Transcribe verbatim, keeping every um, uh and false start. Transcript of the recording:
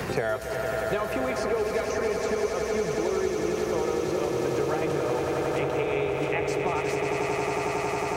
Tara. Now, a few weeks ago, we got treated to a few blurry leaked photos of the Durango, aka the Xbox